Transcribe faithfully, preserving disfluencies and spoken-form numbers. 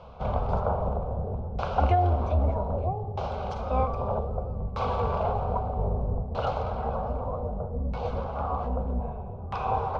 I'm going to take this off, okay? Yeah, okay.